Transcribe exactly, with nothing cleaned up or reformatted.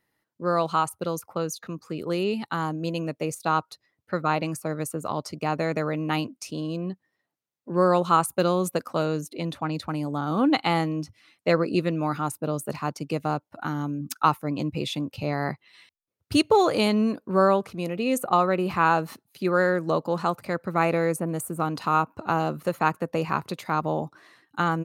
Rural hospitals closed completely, um, meaning that they stopped providing services altogether. There were nineteen rural hospitals that closed in twenty twenty alone, and there were even more hospitals that had to give up um, offering inpatient care. People in rural communities already have fewer local healthcare providers, and this is on top of the fact that they have to travel um,